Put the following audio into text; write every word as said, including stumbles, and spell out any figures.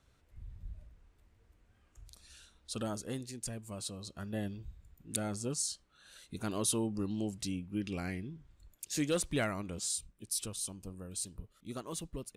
So that's engine type versus, and then that's this. You can also remove the grid line. So you just play around this. It's just something very simple. You can also plot